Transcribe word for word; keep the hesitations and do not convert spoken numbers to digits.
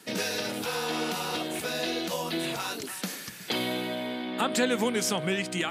Apfel und Hanf. Am Telefon ist noch Milch, die